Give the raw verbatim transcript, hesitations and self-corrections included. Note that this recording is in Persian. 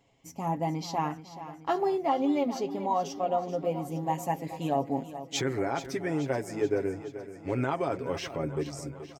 کردن شهر، اما این دلیل نمیشه که ما آشغالامونو بریزیم وسط خیابون. چه ربطی به این قضیه داره؟ ما نباید آشغال بریزیم.